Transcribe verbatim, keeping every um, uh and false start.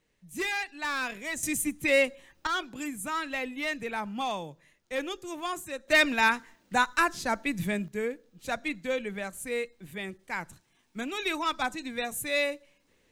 Dieu l'a ressuscité en brisant les liens de la mort. Et nous trouvons ce thème-là dans Actes chapitre vingt-deux, chapitre deux, le verset vingt-quatre. Mais nous lirons à partir du verset